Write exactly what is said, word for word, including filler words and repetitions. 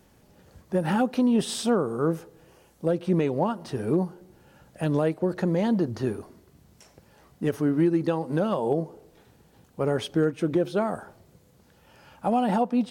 then how can you serve like you may want to and like we're commanded to if we really don't know what our spiritual gifts are? I want to help each